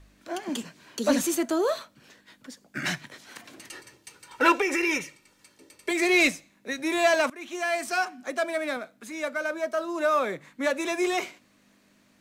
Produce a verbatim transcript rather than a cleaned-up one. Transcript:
¿Que, que ya hiciste todo? Pues... ¡Aló, Pixeris! ¡Pixeris! Dile a la frígida esa. Ahí está, mira, mira. Sí, acá la vida está dura, oye. Mira, dile, dile.